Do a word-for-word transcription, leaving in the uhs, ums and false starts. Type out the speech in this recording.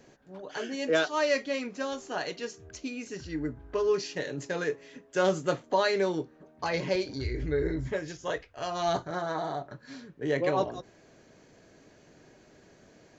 And the entire yeah. game does that. It just teases you with bullshit until it does the final I hate you move. It's just like, ah. Uh, yeah, well, go on. I'll,